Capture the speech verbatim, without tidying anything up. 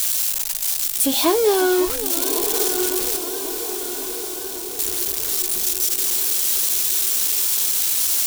Say hello.